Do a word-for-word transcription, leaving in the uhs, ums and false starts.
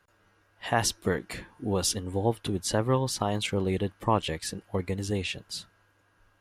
Hesburgh was involved with several science-related projects and organizations.